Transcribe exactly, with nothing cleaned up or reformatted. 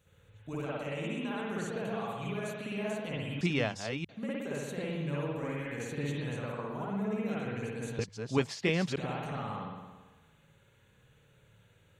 With up to eighty-nine percent off U S P S and P S. Make the same no-brainer decision as over one million other businesses with Stamps dot com.